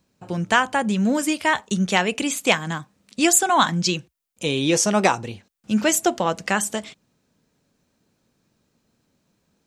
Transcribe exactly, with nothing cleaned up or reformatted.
Puntata di musica in chiave cristiana. Io sono Angie. E io sono Gabri. In questo podcast